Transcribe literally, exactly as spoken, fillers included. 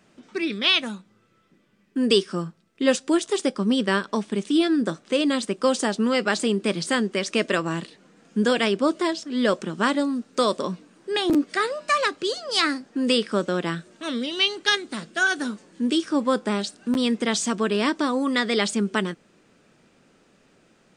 Primero, dijo. Los puestos de comida ofrecían docenas de cosas nuevas e interesantes que probar. Dora y Botas lo probaron todo. ¡Me encanta la piña!, dijo Dora. A mí me encanta todo, dijo Botas mientras saboreaba una de las empanadas.